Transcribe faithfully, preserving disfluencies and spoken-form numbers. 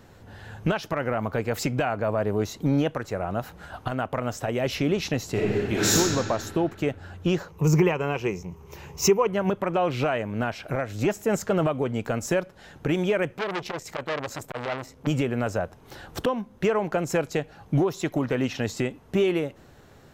Наша программа, как я всегда оговариваюсь, не про тиранов, она про настоящие личности, их судьбы, поступки, их взгляды на жизнь. Сегодня мы продолжаем наш рождественско-новогодний концерт, премьера первой части которого состоялась неделю назад. В том первом концерте гости культа личности пели